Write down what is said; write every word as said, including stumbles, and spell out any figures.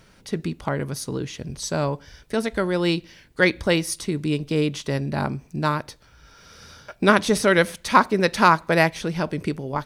to be part of a solution. So it feels like a really great place to be engaged and um, not not just sort of talking the talk, but actually helping people walk